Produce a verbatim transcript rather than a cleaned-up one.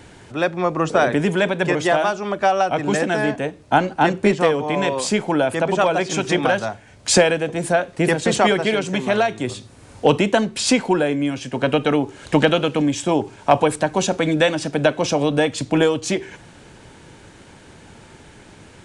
Βλέπουμε μπροστά. Επειδή βλέπετε και μπροστά, διαβάζουμε καλά τι ακούστε λέτε, να δείτε. Αν, αν πείτε από... ότι είναι ψίχουλα αυτά που είπε ο Αλέξης Τσίπρας, ξέρετε τι θα, τι θα σας πει ο κύριος Μιχελάκης. Ότι ήταν ψίχουλα η μείωση του κατώτερου, του κατώτερου μισθού από επτακόσια πενήντα ένα σε πεντακόσια ογδόντα έξι που λέει ο Τσι...